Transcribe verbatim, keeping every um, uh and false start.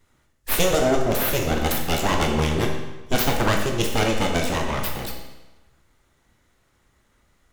Szigorú és szigorús az eredménynek, és a további vittori kedves rábásztás.